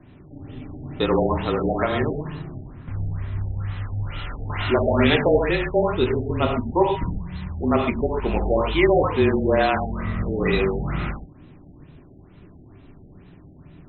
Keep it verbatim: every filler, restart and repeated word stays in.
pero vamos a ver la camioneta. La camioneta de entonces es una pick-up, una pick-up como cualquiera, ustedes ya eh,